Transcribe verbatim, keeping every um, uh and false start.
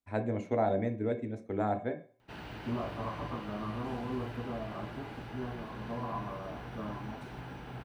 حد مشهور عالميًا دلوقتي الناس كلّها عارفاه؟ لأ صراحةً، يعني أنا زي ما باقول لك كده على الفيسبوك يعني أنا بادوّر على حاجة مصري.